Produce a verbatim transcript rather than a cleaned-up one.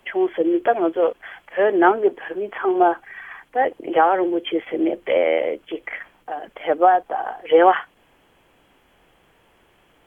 총선이 땅어서 더 나게 범위 창마 다 야로 무치스네 때 직 대바다 레와